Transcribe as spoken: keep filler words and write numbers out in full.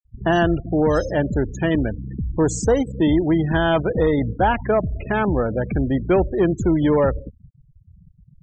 and for entertainment. For safety, we have a backup camera that can be built into your